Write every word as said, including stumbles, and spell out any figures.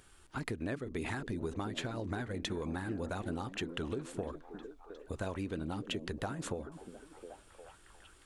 I could never be happy with my child married to a man without an object to live for, without even an object to die for.